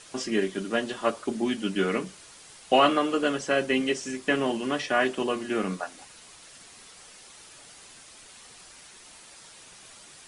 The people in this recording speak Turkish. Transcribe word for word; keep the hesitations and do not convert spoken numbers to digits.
Nasıl gerekiyordu? Bence hakkı buydu diyorum. O anlamda da mesela dengesizliklerin olduğuna şahit olabiliyorum ben de.